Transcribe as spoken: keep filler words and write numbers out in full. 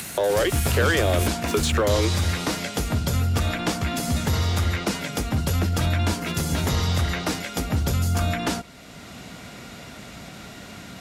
All right, carry on, said Strong.